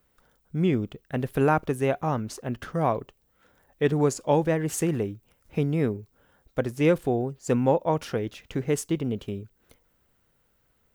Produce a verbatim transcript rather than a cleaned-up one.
mewed and flapped their arms and crowed. It was all very silly, he knew, but therefore the more outrage to his dignity.